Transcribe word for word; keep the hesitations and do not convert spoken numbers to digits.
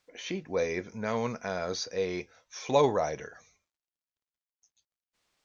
sheet wave known as a "flowrider".